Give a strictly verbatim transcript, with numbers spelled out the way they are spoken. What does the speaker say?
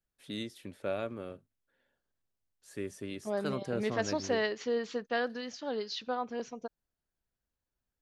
fils, une femme. euh, C'est, c'est, c'est Ouais, très mais mais de toute intéressant à façon, analyser. c'est, c'est- cette période de l'histoire, elle est super intéressante.